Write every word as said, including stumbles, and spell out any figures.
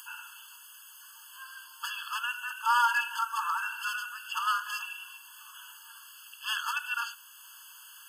गलत